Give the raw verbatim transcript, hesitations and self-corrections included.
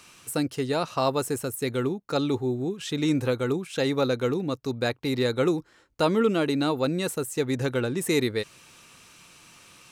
ಸಂಖ್ಯೆಯ ಹಾವಸೆ ಸಸ್ಯಗಳು, ಕಲ್ಲುಹೂವು, ಶಿಲೀಂಧ್ರಗಳು, ಶೈವಲಗಳು ಮತ್ತು ಬ್ಯಾಕ್ಟೀರಿಯಾಗಳು ತಮಿಳುನಾಡಿನ ವನ್ಯ ಸಸ್ಯ ವಿಧಗಳಲ್ಲಿ ಸೇರಿವೆ.